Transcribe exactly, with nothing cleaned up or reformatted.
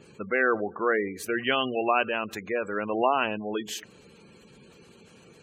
The bear will graze, their young will lie down together, and the lion will eat